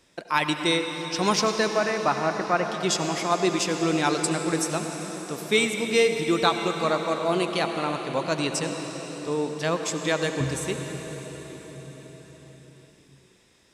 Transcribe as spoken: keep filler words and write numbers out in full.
আইডিতে সমস্যা হতে পারে বা হারাতে পারে, কী কী সমস্যা হবে বিষয়গুলো নিয়ে আলোচনা করেছিলাম। তো ফেসবুকে ভিডিওটা আপলোড করার পর অনেকে আপনারা আমাকে বকা দিয়েছেন, তো যাই হোক শুকরিয়া আদায় করতেছি।